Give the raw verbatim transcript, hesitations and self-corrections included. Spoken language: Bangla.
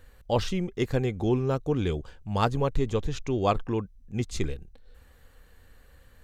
অসীম এখানে গোল না করলেও মাঝমাঠে যথেষ্ট ওয়ার্কলোড নিচ্ছিলেন